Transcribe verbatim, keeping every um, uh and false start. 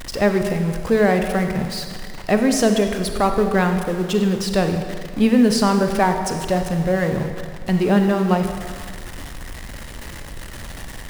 everything with clear-eyed frankness. Every subject was proper ground for legitimate study, even the somber facts of death and burial, and the unknown life